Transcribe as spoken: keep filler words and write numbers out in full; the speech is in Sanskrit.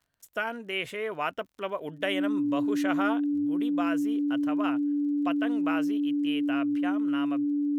पाकिस्तान्देशे वातप्लव उड्डयनं बहुशः गुडिबाज़ि अथवा पतङ्ग्बाज़ि इत्येताभ्यां नामभिः